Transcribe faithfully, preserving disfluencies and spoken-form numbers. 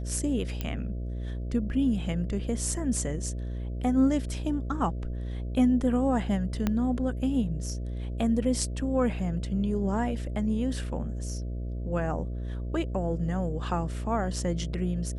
save him, to bring him to his senses, and lift him up, and draw him to nobler aims, and restore him to new life and usefulness. Well, we all know how far such dreams